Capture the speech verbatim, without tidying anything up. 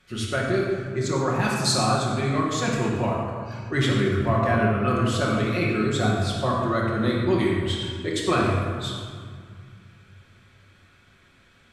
perspective, it's over half the size of New York Central Park. Recently, the park added another seventy acres, and its park director Nate Williams explains.